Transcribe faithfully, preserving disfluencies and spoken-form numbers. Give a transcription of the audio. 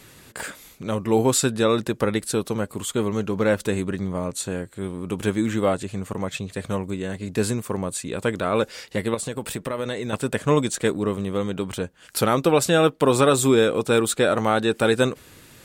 No, dlouho se dělaly ty predikce o tom, jak Rusko je velmi dobré v té hybridní válce, jak dobře využívá těch informačních technologií, nějakých dezinformací a tak dále, jak je vlastně jako připravené i na té technologické úrovni velmi dobře. Co nám to vlastně ale prozrazuje o té ruské armádě, tady ten